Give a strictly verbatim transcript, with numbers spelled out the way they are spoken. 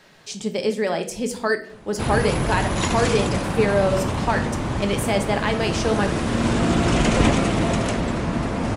To the Israelites, his heart was hardened. God hardened Pharaoh's heart. And it says that I might show my